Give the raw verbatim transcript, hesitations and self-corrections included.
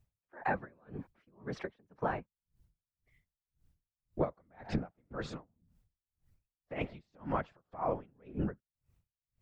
for everyone. Fuel restrictions apply. Welcome back to Nothing Personal. Thank you so much for following, rating,